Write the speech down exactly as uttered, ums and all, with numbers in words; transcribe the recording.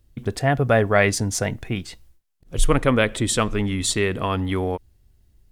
the Tampa Bay Rays and Saint Pete. I just want to come back to something you said on your